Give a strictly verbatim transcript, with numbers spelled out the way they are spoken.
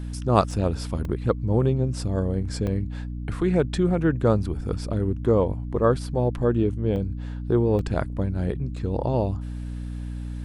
Not satisfied, but kept moaning and sorrowing, saying, "If we had two hundred guns with us, I would go, but our small party of men they will attack by night and kill all."